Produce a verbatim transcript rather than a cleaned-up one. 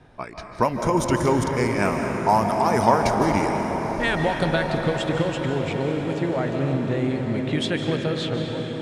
From Coast to Coast A M on iHeartRadio. And welcome back to Coast to Coast. George Lowell with you. Eileen Day McCusick with us.